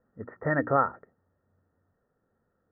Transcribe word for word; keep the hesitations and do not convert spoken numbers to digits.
It's ten o'clock.